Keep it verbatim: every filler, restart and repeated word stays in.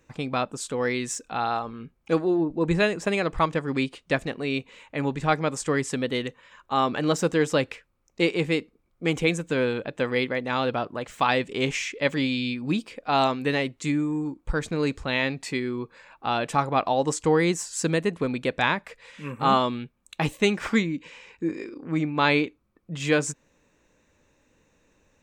talking about the stories. Um, we'll, we'll be sending, sending out a prompt every week, definitely, and we'll be talking about the stories submitted. Um, unless that there's like, if it maintains at the at the rate right now at about like five ish every week, um, then I do personally plan to uh talk about all the stories submitted when we get back. Mm-hmm. Um, I think we we might just